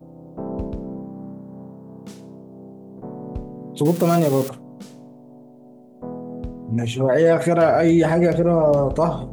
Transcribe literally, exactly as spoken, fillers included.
سقوط تمانية برضه. ماشي، هو اي اخرها، اي حاجه اخرها طه.